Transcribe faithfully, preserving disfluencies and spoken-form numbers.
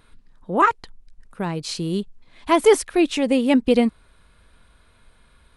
"What!" cried she. "Has this creature the impudence